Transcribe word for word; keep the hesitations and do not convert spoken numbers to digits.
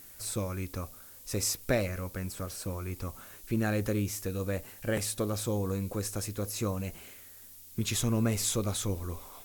Solito, se spero, penso al solito, finale triste dove resto da solo in questa situazione. Mi ci sono messo da solo.